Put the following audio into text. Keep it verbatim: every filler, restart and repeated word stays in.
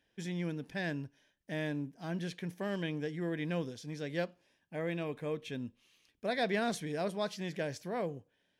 using you in the pen, and I'm just confirming that you already know this. And he's like, yep, I already know, Coach. And But I got to be honest with you, I was watching these guys throw,